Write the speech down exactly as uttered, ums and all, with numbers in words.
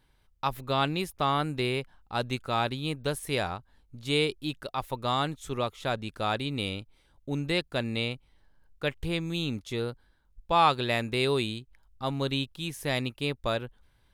अफगानिस्तान दे अधिकारियें दस्सेआ जे इक अफगान सुरक्षा अधिकारी ने उं'दे कन्नै कट्ठे म्हीम च भाग लैंदे होई अमरीकी सैनिकें पर